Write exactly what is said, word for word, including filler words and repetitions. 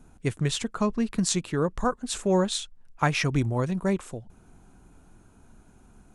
If Mister Copley can secure apartments for us, I shall be more than grateful.